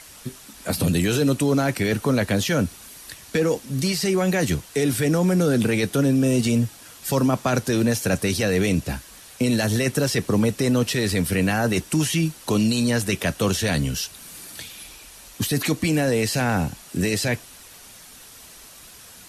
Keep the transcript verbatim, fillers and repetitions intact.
Hasta donde yo sé no tuvo nada que ver con la canción. Pero dice Iván Gallo, el fenómeno del reggaetón en Medellín forma parte de una estrategia de venta. En las letras se promete noche desenfrenada de tusi con niñas de catorce años. ¿Usted qué opina de esa, de esa